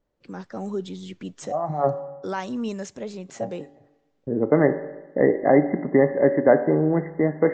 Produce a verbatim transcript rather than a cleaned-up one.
marcar um rodízio de pizza Aham. lá em Minas pra gente saber. Exatamente. Aí, aí, tipo, tem, a, a cidade tem umas que tem as suas